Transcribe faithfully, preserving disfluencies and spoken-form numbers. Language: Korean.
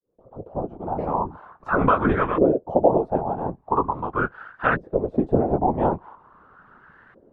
도와주고 나서 장바구니 가방을 커버로 사용하는 그런 방법을 하나씩 실천을 해보면